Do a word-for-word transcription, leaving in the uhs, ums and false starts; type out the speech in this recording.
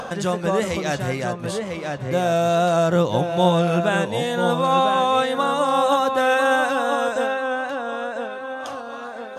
انجام بده هیئت هیئت بشه در ام البنین وای مادر